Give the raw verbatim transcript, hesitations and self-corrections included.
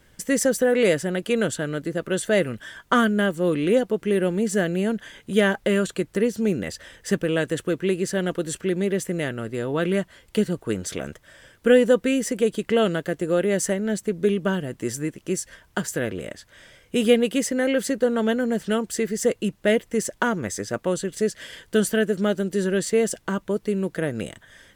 της Αυστραλίας ανακοίνωσαν ότι θα προσφέρουν αναβολή αποπληρωμής δανείων για έως και τρεις μήνες σε πελάτες που επλήγησαν από τις πλημμύρες στη Νέα Νότια Ουαλία και το Queensland. Προειδοποίηση για κυκλώνα κατηγορίας ένα στην Πιλμπάρα της Δυτικής Αυστραλίας. Η Γενική Συνέλευση των Ηνωμένων Εθνών ψήφισε υπέρ της άμεσης απόσυρσης των στρατευμάτων της Ρωσίας από την Ουκρανία.